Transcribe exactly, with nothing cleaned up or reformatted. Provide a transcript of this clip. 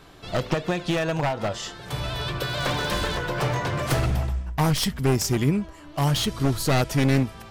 Et ekmek yiyelim kardeş. Aşık Veysel'in Aşık Ruhsati'nin